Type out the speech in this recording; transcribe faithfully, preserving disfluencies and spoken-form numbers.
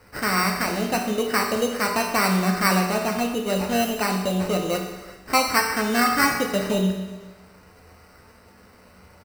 ค่ะค่ะเนื่องจากคุณลูกค้าเป็นลูกค้าประจำนะคะแล้วก็จะให้สิทธิ์วอเชอร์ในการเป็นส่วนลดค่าพักครั้งหน้า ห้าสิบเปอร์เซ็นต์